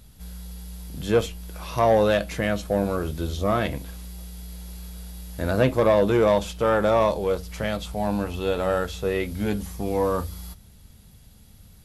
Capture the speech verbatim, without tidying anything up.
just how that transformer is designed. And I think what I'll do, I'll start out with transformers that are, say, good for